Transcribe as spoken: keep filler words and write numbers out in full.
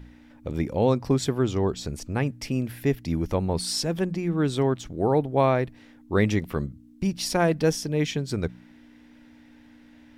of the all-inclusive resort since nineteen fifty, with almost seventy resorts worldwide, ranging from beachside destinations in the